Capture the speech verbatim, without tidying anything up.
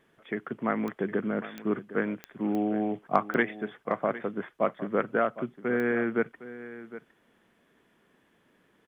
cât mai multe demersuri pentru a crește suprafața de spațiu verde, atât pe verticală